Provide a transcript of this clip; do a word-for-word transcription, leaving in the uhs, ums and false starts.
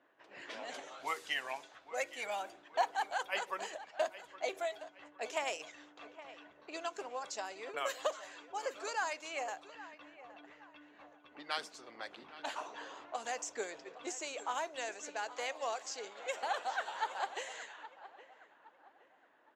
Work gear on. Work, Work gear on. Apron. Apron. Apron. Okay. Okay. You're not going to watch, are you? No. What a good idea. Be nice to them, Maggie. Oh, that's good. You see, I'm nervous about them watching.